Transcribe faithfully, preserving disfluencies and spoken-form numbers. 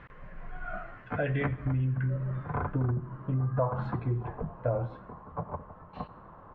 I didn't mean to, to intoxicate Darcy.